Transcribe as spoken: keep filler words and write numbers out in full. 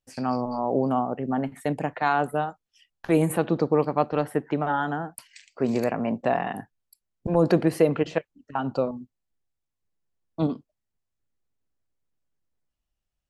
se no uno rimane sempre a casa, pensa a tutto quello che ha fatto la settimana, quindi veramente molto più semplice ogni tanto. Mm.